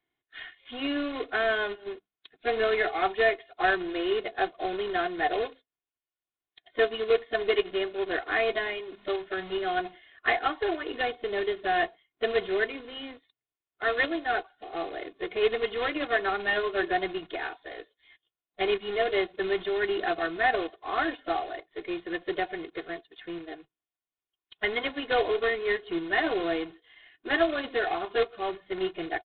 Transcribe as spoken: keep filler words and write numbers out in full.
Few um, familiar objects are made of only nonmetals. So if you look, some good examples are iodine, sulfur, neon. I also want you guys to notice that the majority of these are really not solids, okay? The majority of our nonmetals are going to be gases. And if you notice, the majority of our metals are solids, okay? So that's a definite difference between them. And then if we go over here to metalloids, metalloids are also called semiconductors.